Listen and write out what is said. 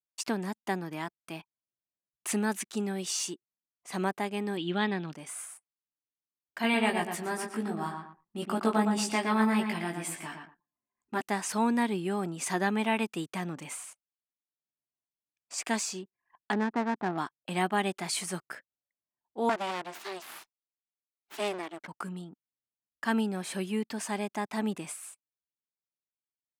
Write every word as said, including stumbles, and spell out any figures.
地となったのであって、つまずきの石、妨げの岩なのです。彼らがつまずくのは御言葉に従わないからですが、またそうなるように定められていたのです。しかし、あなた方は選ばれた種族、王である祭司、聖なる国民、神の所有とされた民です。